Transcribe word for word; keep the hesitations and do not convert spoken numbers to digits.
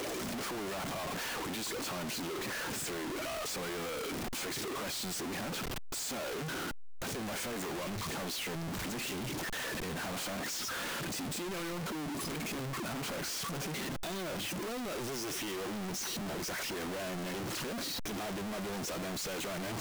Before we wrap up, we've just got time to look through uh, some of the other Facebook questions that we had. So, I think my favourite one comes from Vicky in Halifax. Do, do you know your uncle Vicky in Halifax, Matthew? Uh, well, there's a few. It's not exactly a rare name. Yes. It might be, might be one sat downstairs right now.